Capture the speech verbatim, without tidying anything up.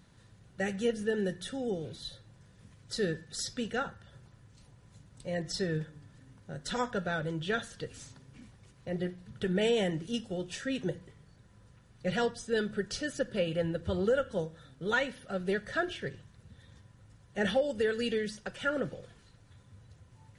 that gives them the tools to speak up and to uh, talk about injustice and to demand equal treatment. It helps them participate in the political life of their country and hold their leaders accountable.